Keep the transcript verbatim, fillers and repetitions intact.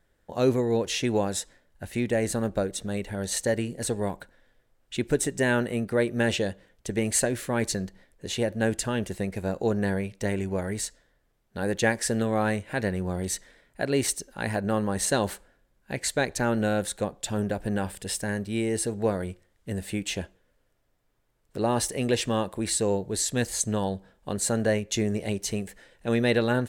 Overwrought she was, a few days on a boat made her as steady as a rock. She put it down in great measure to being so frightened that she had no time to think of her ordinary daily worries. Neither Jackson nor I had any worries. At least I had none myself. I expect our nerves got toned up enough to stand years of worry in the future. The last English mark we saw was Smith's Knoll on Sunday, June the eighteenth, and we made a landfall